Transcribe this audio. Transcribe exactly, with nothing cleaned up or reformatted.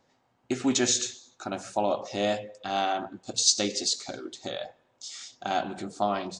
if we just kind of follow up here um, and put status code here, uh, we can find